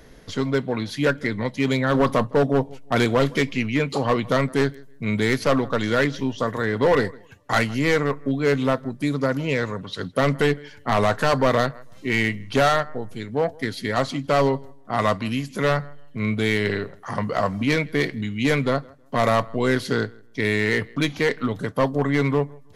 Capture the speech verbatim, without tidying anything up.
de policía que no tienen agua tampoco, al igual que quinientos habitantes de esa localidad y sus alrededores. Ayer Hugues Lacutir Daniel, representante a la Cámara, eh, ya confirmó que se ha citado a la ministra de Ambiente, Vivienda, para pues eh, que explique lo que está ocurriendo